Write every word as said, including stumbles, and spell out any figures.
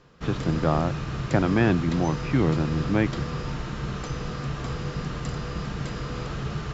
than God, can a man be more pure than his Maker?